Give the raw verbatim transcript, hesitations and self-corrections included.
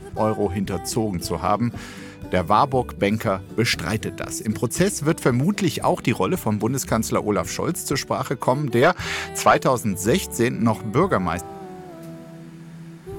Euro hinterzogen zu haben. Der Warburg-Banker bestreitet das. Im Prozess wird vermutlich auch die Rolle von Bundeskanzler Olaf Scholz zur Sprache kommen, der zweitausendsechzehn noch Bürgermeister